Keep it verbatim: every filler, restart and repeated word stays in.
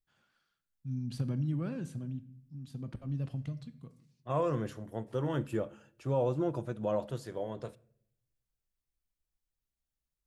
Hum, Ça m'a mis, ouais, ça m'a mis, ça m'a permis d'apprendre plein de trucs, quoi. Ah ouais, non, mais je comprends totalement. Et puis, euh, tu vois, heureusement qu'en fait, bon, alors toi, c'est vraiment ta